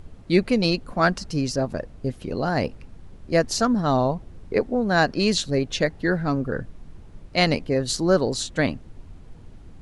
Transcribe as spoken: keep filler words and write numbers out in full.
You can eat quantities of it if you like, yet somehow it will not easily check your hunger, and it gives little strength.